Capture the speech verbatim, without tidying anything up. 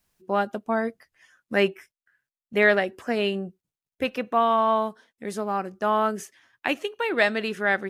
people at the park. Like, they're like playing pickleball. There's a lot of dogs. I think my remedy for everything